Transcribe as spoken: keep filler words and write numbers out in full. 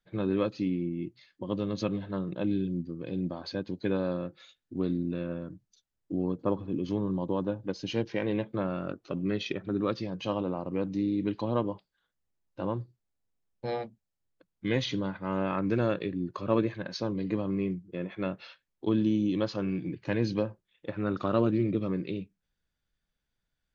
احنا دلوقتي بغض النظر ان احنا نقلل الانبعاثات وكده وال وطبقة الأوزون والموضوع ده، بس شايف يعني إن إحنا طب ماشي، إحنا دلوقتي هنشغل العربيات دي بالكهرباء. تمام. مم. ماشي، ما إحنا عندنا الكهرباء دي إحنا أساسا بنجيبها منين؟ يعني إحنا قول لي مثلا كنسبة، إحنا الكهرباء دي بنجيبها من إيه؟